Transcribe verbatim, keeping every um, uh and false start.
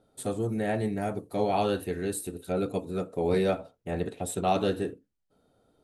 بس أظن يعني إنها بتقوي عضلة الريست، بتخلي قبضتك قوية، يعني بتحسن عضلة